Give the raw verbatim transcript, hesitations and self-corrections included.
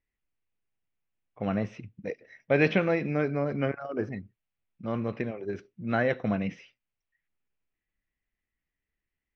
Comaneci. De, pues de hecho no hay, no, no, no hay una doble C. No, no tiene doble C. Es Nadia Comaneci.